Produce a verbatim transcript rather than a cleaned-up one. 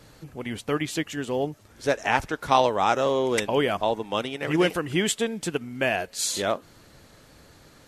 when he was thirty-six years old. Is that after Colorado and oh, yeah. all the money and everything? He went from Houston to the Mets. Yep.